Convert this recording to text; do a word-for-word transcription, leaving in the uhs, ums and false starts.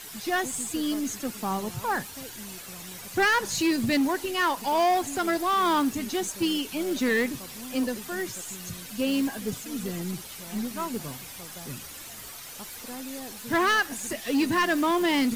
just seems to fall apart. Perhaps you've been working out all summer long to just be injured in the first game of the season in your volleyball game. Perhaps you've had a moment